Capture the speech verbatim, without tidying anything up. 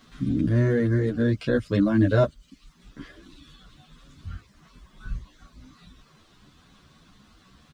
Very, very, very carefully line it up.